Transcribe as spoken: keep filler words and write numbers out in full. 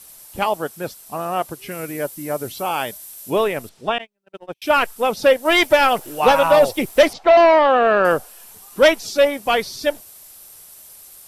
Calvert missed on an opportunity at the other side. Williams, Lang in the middle of the shot, glove save, rebound. Wow. Lewandowski, they score! Great save by Simpson.